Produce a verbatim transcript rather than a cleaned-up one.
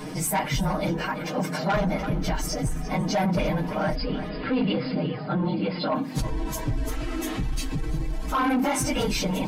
the sectional impact of climate injustice and gender inequality, previously on Mediastorm. Our investigation into